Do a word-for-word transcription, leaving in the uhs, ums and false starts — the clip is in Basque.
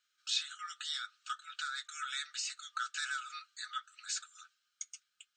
Psikologia fakultateko lehenbiziko katedradun emakumezkoa.